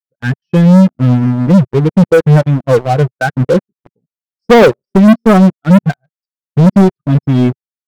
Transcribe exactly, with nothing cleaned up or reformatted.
action. Um, yeah, we're looking forward to having a lot of back and forth with people. So, Samsung Unpacked twenty twenty